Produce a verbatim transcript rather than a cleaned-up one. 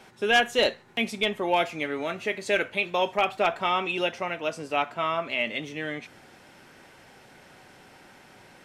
So that's it. Thanks again for watching, everyone. Check us out at paintball props dot com, electronic lessons dot com, and engineering